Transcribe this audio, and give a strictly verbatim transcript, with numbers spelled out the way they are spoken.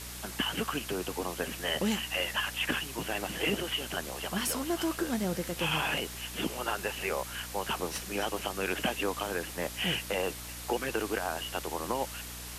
田作りというところのですね、えー、はちかいにございます映像シアターにお邪魔しております。そんな遠くまでお出かけになって。はい、そうなんですよ。もう多分ミワードさんのいるスタジオからですね、はい、えー、ごメートルぐらいしたところの